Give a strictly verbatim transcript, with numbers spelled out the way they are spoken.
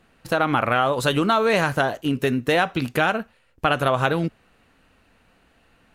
estar amarrado. O sea, yo una vez hasta intenté aplicar para trabajar en un